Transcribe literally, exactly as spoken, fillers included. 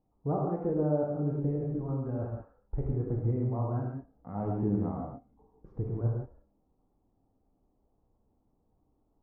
Well, I could uh, understand if we wanted to pick a different game while then. I do not. Stick it with it.